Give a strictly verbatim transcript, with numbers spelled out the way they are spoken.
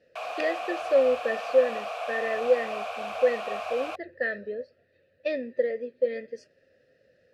Si estas son ocasiones para viajes, encuentros e intercambios entre diferentes